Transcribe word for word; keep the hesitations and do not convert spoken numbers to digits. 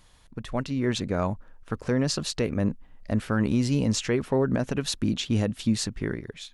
But twenty years ago, for clearness of statement and for an easy and straightforward method of speech, he had few superiors.